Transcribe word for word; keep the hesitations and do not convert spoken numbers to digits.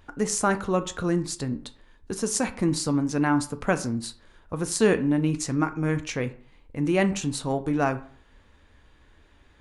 This psychological instant that a second summons announced the presence of a certain Anita McMurtry in the entrance hall below.